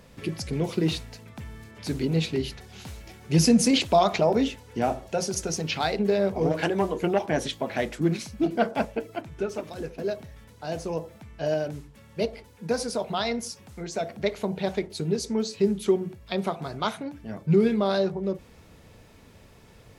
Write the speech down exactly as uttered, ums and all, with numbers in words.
Gibt es genug Licht, zu wenig Licht? Wir sind sichtbar, glaube ich. Ja. Das ist das Entscheidende. Und man kann immer noch für noch mehr Sichtbarkeit tun. Das auf alle Fälle. Also ähm, weg, das ist auch meins, wo ich sage, weg vom Perfektionismus hin zum einfach mal machen. Ja. Null mal hundert